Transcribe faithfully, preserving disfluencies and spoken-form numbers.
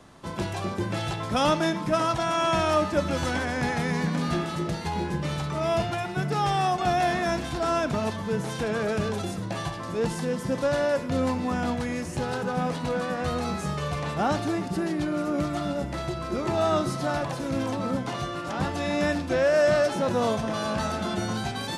Come and come out of the rain. Open the doorway and climb up the stairs. This is the bedroom where we said our prayers. I'll drink to you the rose tattoo and the invisible man.